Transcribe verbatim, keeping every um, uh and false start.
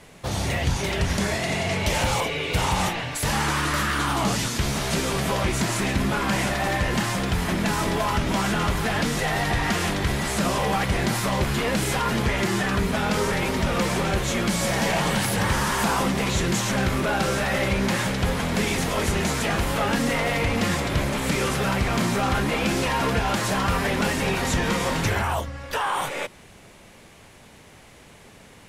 Trembling, these voices deafening. Feels like I'm running out of time. I need to go.